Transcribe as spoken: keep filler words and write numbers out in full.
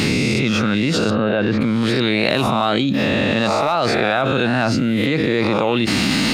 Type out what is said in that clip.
en journalist og sådan noget der, det skal man måske ikke alt for meget i, men at svaret skal være på den her sådan virkelig, virkelig dårlige